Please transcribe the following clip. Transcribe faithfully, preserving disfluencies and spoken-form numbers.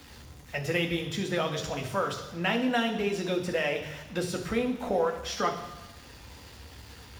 And today being Tuesday, August twenty-first, ninety-nine days ago today, the Supreme Court struck